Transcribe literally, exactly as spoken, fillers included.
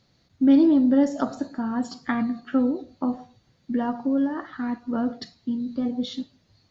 Many members of the cast and crew of Blacula had worked in television.